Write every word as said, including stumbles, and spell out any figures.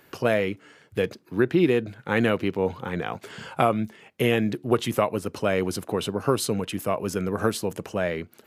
play that repeated. I know, people, I know. Um, and what you thought was a play was, of course, a rehearsal, and what you thought was in the rehearsal of the play